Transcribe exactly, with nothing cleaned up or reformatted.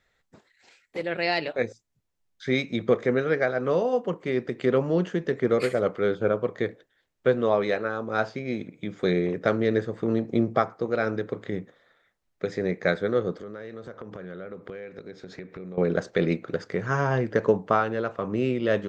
Te lo regalo. Pues, sí, ¿y por qué me regala? No, porque te quiero mucho y te quiero regalar, pero eso era porque pues no había nada más y, y fue también eso fue un im- impacto grande porque pues en el caso de nosotros nadie nos acompañó al aeropuerto, que eso siempre uno ve en las películas, que ay, te acompaña la familia,